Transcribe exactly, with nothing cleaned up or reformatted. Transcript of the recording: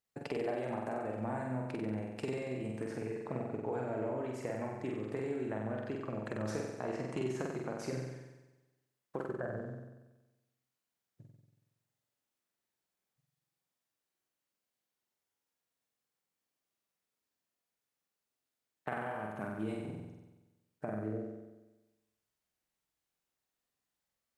que él había matado al hermano, que yo no sé qué, y entonces él como que coge valor y se arma un tiroteo y la muerte y como que no sé, ahí sentí satisfacción, porque también, ah, también, también,